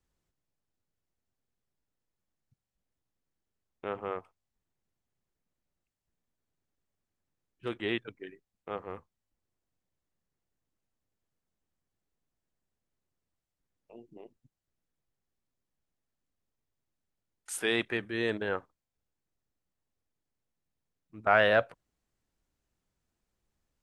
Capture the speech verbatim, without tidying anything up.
Aham. Joguei, joguei. Aham. Uhum. Sei, P B, né? Da época.